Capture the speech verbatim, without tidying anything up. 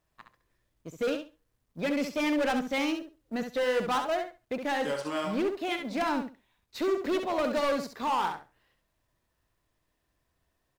You see? You understand what I'm saying, Mister Butler? Because yes, ma'am. You can't junk two people ago's car.